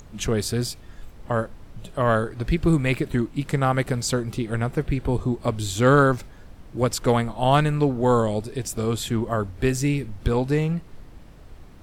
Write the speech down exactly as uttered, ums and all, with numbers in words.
choices are are the people who make it through economic uncertainty are not the people who observe what's going on in the world. It's those who are busy building